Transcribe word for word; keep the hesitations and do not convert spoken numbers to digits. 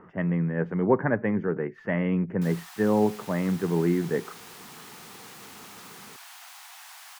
attending this? I mean, what kind of things are they saying? Can they still claim to believe that